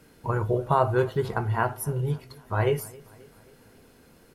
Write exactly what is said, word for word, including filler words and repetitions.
Europa wirklich am Herzen liegt, weiß.